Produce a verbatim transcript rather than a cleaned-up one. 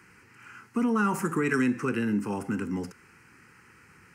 but allow for greater input and involvement of multiple